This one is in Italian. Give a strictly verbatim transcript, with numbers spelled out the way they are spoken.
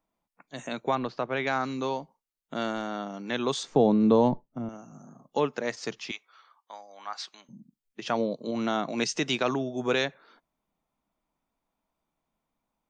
eh, quando sta pregando, eh, nello sfondo, eh, oltre a esserci una, diciamo, un, un'estetica lugubre,